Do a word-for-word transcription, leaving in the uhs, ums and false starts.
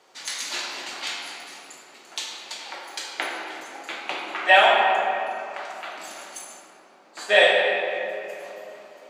Down. Stay.